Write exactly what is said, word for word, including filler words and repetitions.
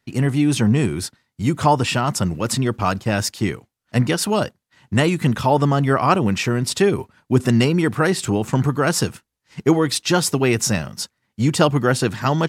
Interviews or news, you call the shots on what's in your podcast queue. And guess what? Now you can call them on your auto insurance too, with the Name Your Price tool from Progressive. It works just the way it sounds. You tell Progressive how much